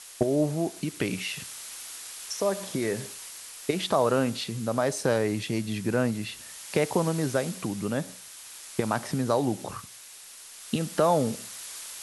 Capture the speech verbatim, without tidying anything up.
polvo e peixe. Só que restaurante, ainda mais essas redes grandes, quer economizar em tudo, né? Quer maximizar o lucro. Então,